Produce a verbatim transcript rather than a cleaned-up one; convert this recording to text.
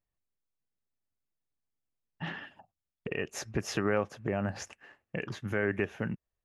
It's a bit surreal, to be honest. It's very different.